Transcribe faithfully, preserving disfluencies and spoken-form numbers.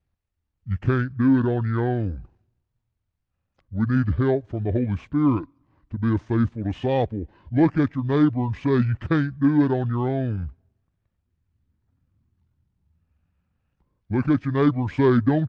You can't do it on your own. We need help from the Holy Spirit to be a faithful disciple. Look at your neighbor and say, you can't do it on your own. Look at your neighbor and say, don't